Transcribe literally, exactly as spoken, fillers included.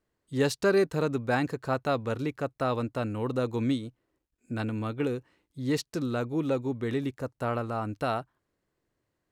ಯಷ್ಟರೇ ಥರದ್ ಬ್ಯಾಂಕ್ ಖಾತಾ ಬರ್ಲಿಕತ್ತಾವಂತ ನೋಡ್ದಾಗೊಮ್ಮಿ ನನ್ ಮಗ್ಳ್ ಎಷ್ಟ್ ಲಗೂಲಗೂ ಬೆಳಿಲಿಕತ್ತಾಳಲಾ ಅಂತ.